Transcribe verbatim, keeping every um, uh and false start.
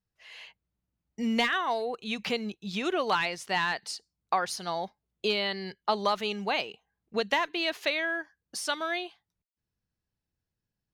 Now you can utilize that arsenal in a loving way. Would that be a fair summary?